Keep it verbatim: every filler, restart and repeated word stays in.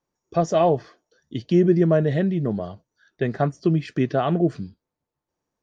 Pass auf, ich gebe dir meine Handynummer, dann kannst du mich später anrufen.